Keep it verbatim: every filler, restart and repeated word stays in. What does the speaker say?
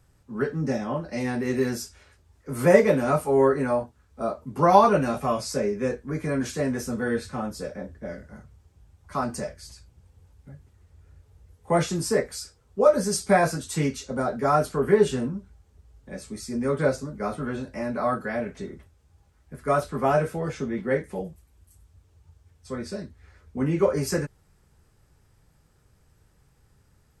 written down, and it is vague enough, or, you know, uh, broad enough, I'll say, that we can understand this in various concept, uh, contexts. Okay. Question six. What does this passage teach about God's provision, as we see in the Old Testament, God's provision, and our gratitude? If God's provided for us, should we be grateful? That's what he's saying. When you go, he said,